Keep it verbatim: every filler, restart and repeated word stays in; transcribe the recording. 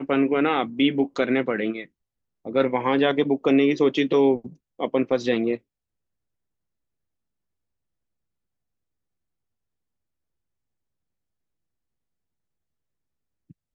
अपन को ना अभी बुक करने पड़ेंगे। अगर वहां जाके बुक करने की सोची तो अपन फंस जाएंगे।